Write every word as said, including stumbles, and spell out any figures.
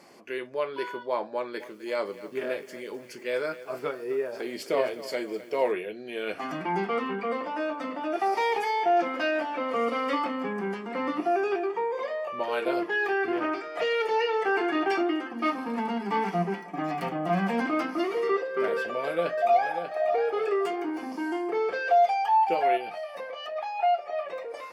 doing one lick of one, one lick of the other, but yeah. connecting it all together. I've got it, yeah. So you start yeah. in, say, the Dorian, you know. Minor. Yeah. That's minor, minor. Dorian.